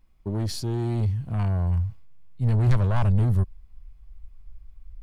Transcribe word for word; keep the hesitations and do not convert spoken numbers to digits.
We see, uh, you know, we have a lot of new